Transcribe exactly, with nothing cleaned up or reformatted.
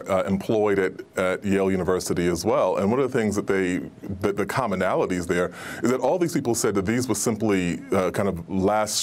uh, employed at, at Yale University as well. And one of the things that they, the, the commonalities there, is that all these people said that these were simply uh, kind of last